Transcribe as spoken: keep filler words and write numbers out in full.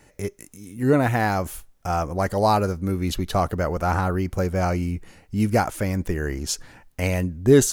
it, you're going to have, uh, like a lot of the movies we talk about with a high replay value, you've got fan theories. And this